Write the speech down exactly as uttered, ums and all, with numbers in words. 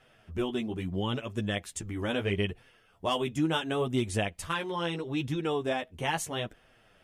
The building will be one of the next to be renovated. While we do not know the exact timeline, we do know that Gaslamp